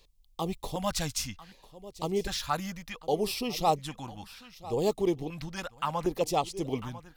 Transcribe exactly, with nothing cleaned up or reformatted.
আমি ক্ষমা চাইছি। আমি এটা সারিয়ে দিতে অবশ্যই সাহায্য করব। দয়া করে বন্ধুদের আমাদের কাছে আসতে বলবেন।